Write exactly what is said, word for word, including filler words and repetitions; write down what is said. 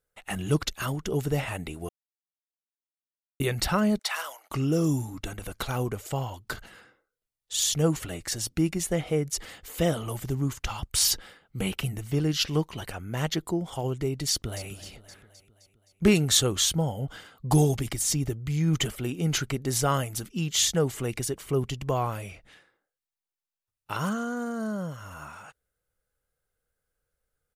and looked out over the handiwork. The entire town glowed under the cloud of fog. Snowflakes as big as their heads fell over the rooftops, making the village look like a magical holiday display. Being so small, Gorby could see the beautifully intricate designs of each snowflake as it floated by. Ah!